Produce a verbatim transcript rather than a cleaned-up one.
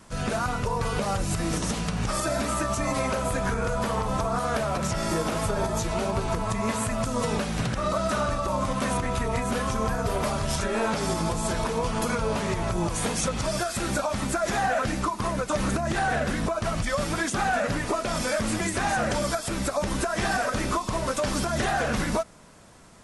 Se mi se čini da se grdno varaš, jer na sledeći moment ti si tu. Pa da li poruke spike između redova, želimo se po prvi put. Slušam tvoga srca okucaje, nema niko koga toliko znaje. Ne pripadam ti, otvoriš me, ne pripadam, ne reci mi gde. Slušam tvoga srca okucaje, nema niko koga toliko znaje.